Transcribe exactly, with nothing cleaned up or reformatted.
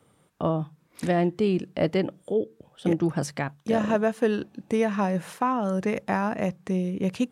at være en del af den ro, som ja. du har skabt? Jeg har i hvert fald, det jeg har erfaret, det er, at øh, jeg kan ikke